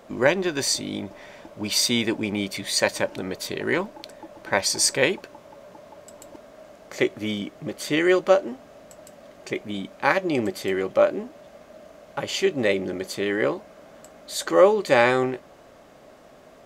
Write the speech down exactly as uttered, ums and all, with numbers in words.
render the scene, we see that we need to set up the material, press escape, click the material button, click the add new material button. I should name the material, scroll down